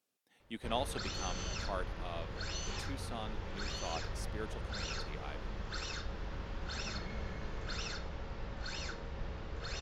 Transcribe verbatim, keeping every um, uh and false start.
You can also become part of the Tucson New Thought spiritual community I've